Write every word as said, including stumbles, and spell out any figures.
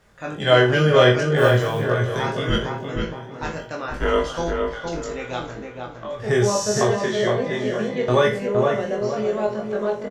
You know, I really like Eric Elder. I think he would his soft tissue. I like, I like.